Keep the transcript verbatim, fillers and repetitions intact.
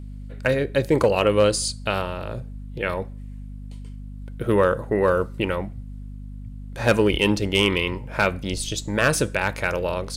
I, I think a lot of us, uh, you know, who are, who are, you know, heavily into gaming have these just massive back catalogs